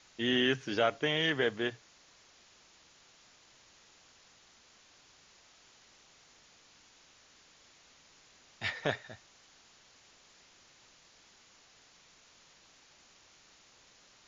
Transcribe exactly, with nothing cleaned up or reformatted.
Isso, já tem aí, bebê.